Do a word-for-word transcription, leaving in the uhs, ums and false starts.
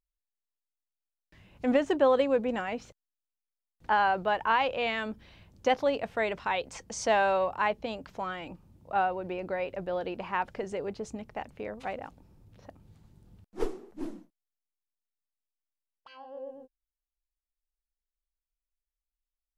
Invisibility would be nice, uh, but I am deathly afraid of heights, so I think flying uh, would be a great ability to have because it would just nick that fear right out. So.